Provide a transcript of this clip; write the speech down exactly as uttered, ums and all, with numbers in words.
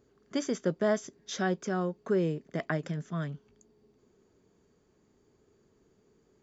This is the best Chai Tow Kuay that I can find.